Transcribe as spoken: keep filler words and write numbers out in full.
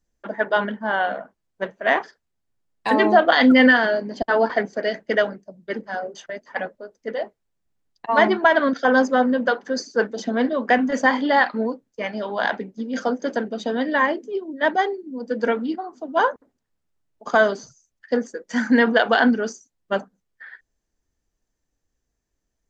بحب أعملها بالفراخ. بنبدأ اه. بقى إننا نشوح الفراخ كده ونتبلها وشوية حركات كده. اه. وبعدين بعد ما نخلص بقى بنبدأ بصوص البشاميل، وبجد سهلة موت يعني. هو بتجيبي خلطة البشاميل عادي ولبن وتضربيهم في بعض وخلاص خلصت. نبدأ بقى نرص بس.